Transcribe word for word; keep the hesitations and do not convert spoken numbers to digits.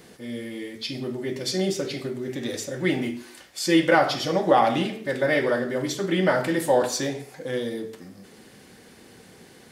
eh, cinque buchetti a sinistra, cinque buchetti a destra. Quindi se i bracci sono uguali, per la regola che abbiamo visto prima, anche le forze eh,